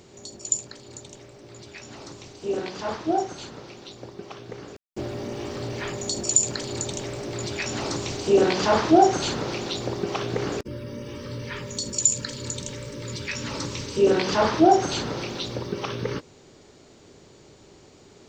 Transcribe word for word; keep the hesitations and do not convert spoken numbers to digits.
Feeling helpless? Feeling helpless? Feeling helpless?